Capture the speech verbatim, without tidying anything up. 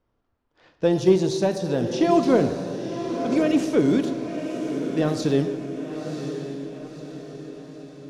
Then Jesus said to them, "Children, have you any food?" They answered him,